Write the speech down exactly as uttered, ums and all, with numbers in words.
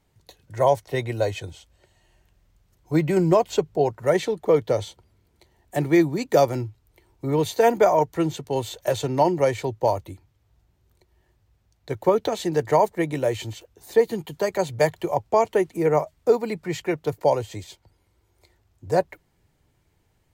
draft regulations. We do not support racial quotas, and where we govern, we will stand by our principles as a non-racial party. The quotas in the draft regulations threaten to take us back to apartheid-era overly prescriptive policies. That